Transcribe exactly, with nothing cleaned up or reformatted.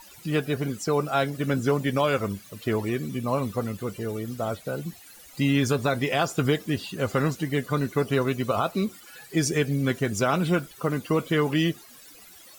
die Definition, Eigendimension die neueren Theorien, die neueren Konjunkturtheorien darstellen. Die sozusagen die erste wirklich äh, vernünftige Konjunkturtheorie, die wir hatten, ist eben eine keynesianische Konjunkturtheorie,